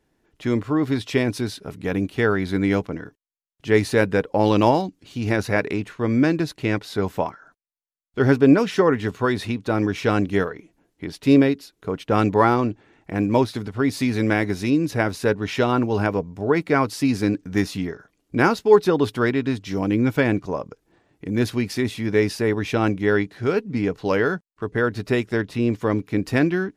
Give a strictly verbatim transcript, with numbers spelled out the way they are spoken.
to improve his chances of getting carries in the opener. Jay said that all in all, he has had a tremendous camp so far. There has been no shortage of praise heaped on Rashan Gary. His teammates, Coach Don Brown, and most of the preseason magazines have said Rashan will have a breakout season this year. Now Sports Illustrated is joining the fan club. In this week's issue, they say Rashan Gary could be a player prepared to take their team from contender